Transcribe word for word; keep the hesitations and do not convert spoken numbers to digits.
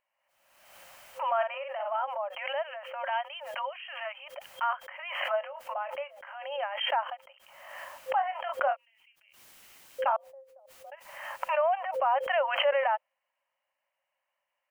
મને નવા મોડ્યુલર રસોડાની દોષ રહિત આખરી સ્વરૂપ માટે ઘણી આશા હતી, પરંતુ કમનસીબે નોંધપાત્ર ઉજરડા